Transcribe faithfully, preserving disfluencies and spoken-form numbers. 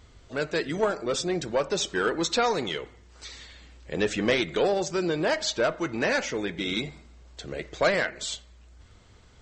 meant that you weren't listening to what the Spirit was telling you. And if you made goals, then the next step would naturally be to make plans.